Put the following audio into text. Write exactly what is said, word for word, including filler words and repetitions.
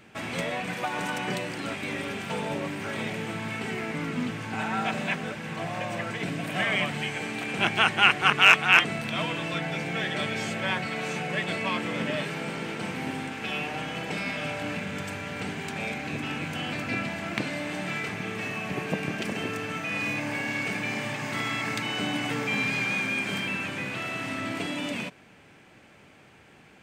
Everybody's looking for a friend. That one was like this big, and I just smacked him right in the top of the head.